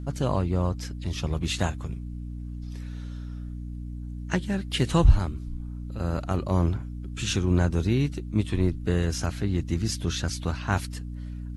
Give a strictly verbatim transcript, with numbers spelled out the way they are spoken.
حتی آیات انشالله بیشتر کنیم. اگر کتاب هم الان پیش رو ندارید، میتونید به صفحه دویست و شصت و هفت